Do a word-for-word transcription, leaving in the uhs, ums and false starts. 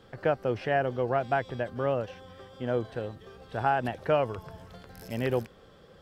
I cut those shadows, go right back to that brush, you know, to, to hide that cover, and it'll